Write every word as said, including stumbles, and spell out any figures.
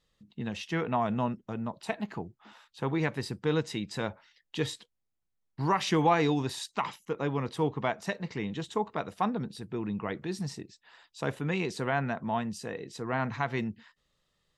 you know, Stuart and I are, non, are not technical. So we have this ability to just brush away all the stuff that they want to talk about technically and just talk about the fundamentals of building great businesses. So for me, it's around that mindset. It's around having